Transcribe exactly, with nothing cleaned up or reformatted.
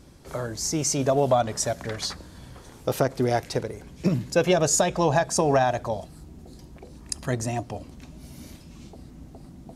or C C double bond acceptors affect the reactivity. So if you have a cyclohexyl radical, for example,